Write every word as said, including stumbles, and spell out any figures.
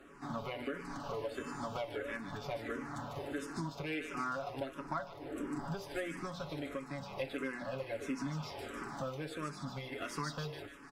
November, or was it November and December. These two strays are a month apart. This stray closer to me contains Echeverria elegans seedlings. Uh, this one's will be assorted.